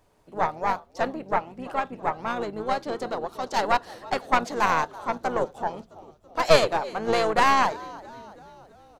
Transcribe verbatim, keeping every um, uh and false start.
ผิดหวังว่าฉันผิดหวังพี่ก้อยผิดหวังมากเลยนึกว่าเชอจะแบบว่าเข้าใจว่าไอ้ความฉลาดความตลกของพระเอกอ่ะมันเร็วได้